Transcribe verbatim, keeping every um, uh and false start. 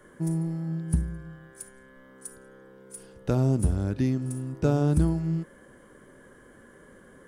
Tanadim tanum